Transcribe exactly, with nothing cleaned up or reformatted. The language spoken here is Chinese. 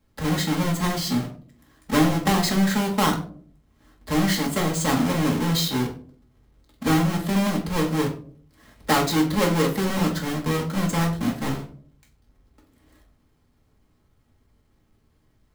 同时用餐时容易大声说话，同时在享用美味时容易分泌唾液，导致唾液飞沫传播更加频繁。